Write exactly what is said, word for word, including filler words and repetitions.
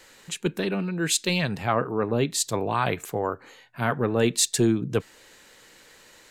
but they don't understand how it relates to life or how it relates to the